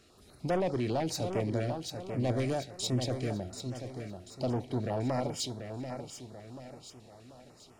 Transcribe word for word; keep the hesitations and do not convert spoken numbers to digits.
De l'abril al setembre, navega sense tema. De l'octubre al març,